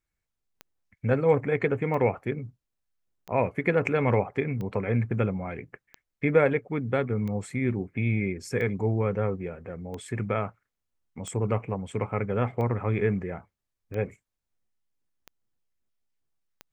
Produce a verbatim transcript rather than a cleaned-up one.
ده اللي هو هتلاقي كده في مروحتين. اه، في كده هتلاقي مروحتين وطالعين كده للمعالج. في بقى ليكويد بقى بمواسير، وفي سائل جوه ده ده ده مواسير بقى، ماسوره داخله ماسوره خارجه، ده حوار هاي اند يعني، غالي.